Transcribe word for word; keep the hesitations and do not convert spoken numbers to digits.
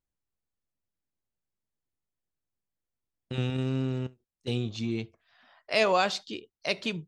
Hum, entendi. É, eu acho que é que